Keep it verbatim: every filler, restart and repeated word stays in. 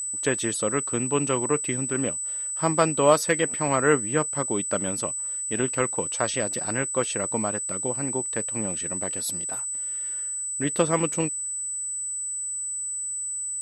국제 질서를 근본적으로 뒤흔들며 한반도와 세계 평화를 위협하고 있다면서 이를 결코 좌시하지 않을 것이라고 말했다고 한국 대통령실은 밝혔습니다. 리터 사무총